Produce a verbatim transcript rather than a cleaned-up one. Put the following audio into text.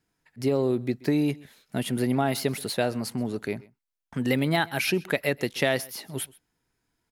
делаю биты, в общем, занимаюсь всем, что связано с музыкой. Для меня ошибка — это часть